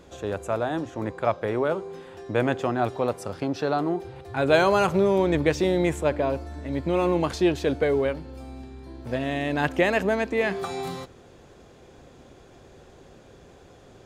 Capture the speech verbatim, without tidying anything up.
שיצא להם, שהוא נקרא Payware, באמת שעונה על כל הצרכים שלנו. אז היום אנחנו נפגשים עם ישראכרט, הם ייתנו לנו מכשיר של Payware, ונעדכן איך באמת יהיה.